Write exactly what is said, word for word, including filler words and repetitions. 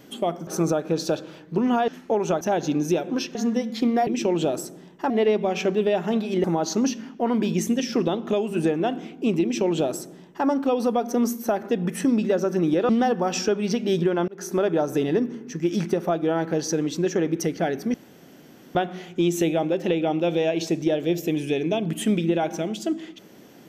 Farklısınız arkadaşlar. Bunun hali olacak tercihinizi yapmış. Şimdi kimler demiş olacağız. Hem nereye başvurabilir veya hangi ile amaçlanmış onun bilgisini de şuradan kılavuz üzerinden indirmiş olacağız. Hemen kılavuza baktığımız takdirde bütün bilgiler zaten yer alıyor. Kimler başvurabilecekle ilgili önemli kısımlara biraz değinelim. Çünkü ilk defa gören arkadaşlarım için de şöyle bir tekrar etmiş. Ben Instagram'da, Telegram'da veya işte diğer web sitemiz üzerinden bütün bilgileri aktarmıştım.